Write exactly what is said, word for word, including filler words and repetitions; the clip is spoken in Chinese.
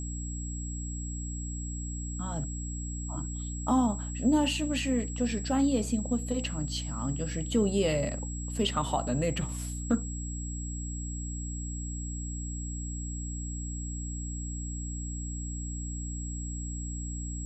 啊，啊，哦，那是不是就是专业性会非常强，就是就业非常好的那种？